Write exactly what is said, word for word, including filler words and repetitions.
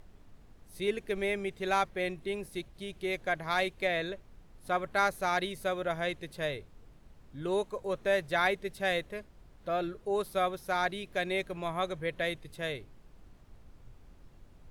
सिल्कमे Mithila painting सिक्कीके कढ़ाइ कयल सभटा साड़ीसभ रहैत छै, लोक ओतय जाइत छथि तऽ ओसभ साड़ी कनेक महग भेटैत छै।